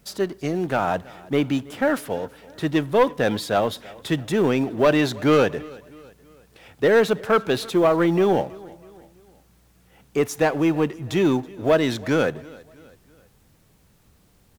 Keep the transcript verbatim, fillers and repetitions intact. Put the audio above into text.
trusted in God may be careful to devote themselves to doing what is good. There is a purpose to our renewal. It's that we would do what is good.